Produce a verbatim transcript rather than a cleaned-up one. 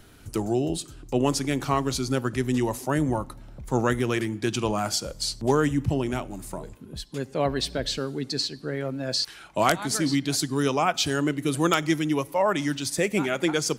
the rules, but once again, Congress has never given you a framework for regulating digital assets. Where are you pulling that one from? With all respect, sir, we disagree on this. Oh, I Congress, can see we disagree a lot, Chairman, because we're not giving you authority. You're just taking it. I think that's a